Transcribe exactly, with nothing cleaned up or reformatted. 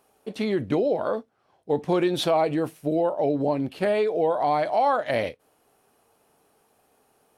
to your door or put inside your four oh one k or I R A.